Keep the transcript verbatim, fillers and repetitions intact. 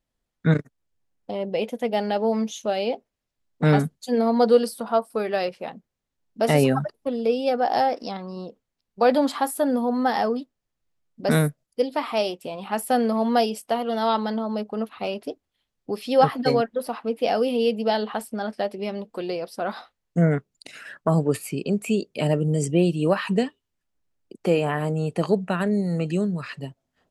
مم. آه، بقيت اتجنبهم شوية. ما مم. حسيتش ان هما دول الصحاب for life يعني. بس صحاب ايوه. الكلية بقى يعني برضو مش حاسة ان هما قوي، بس مم. دول في حياتي، يعني حاسة ان هما يستاهلوا نوعا ما ان هما يكونوا في حياتي. وفي واحدة اوكي. برضو صاحبتي قوي، هي دي بقى اللي حاسة ان انا طلعت بيها من الكلية بصراحة. مم. ما هو بصي انتي، انا بالنسبه لي واحده ت- يعني تغب عن مليون واحده.